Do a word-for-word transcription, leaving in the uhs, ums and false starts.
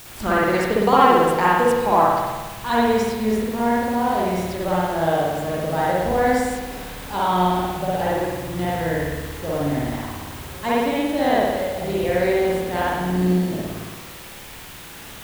time there's been violence at this park. I used to use the park a lot. I used to run the, the divided course, um, but I would never go in there now. I think that the area has gotten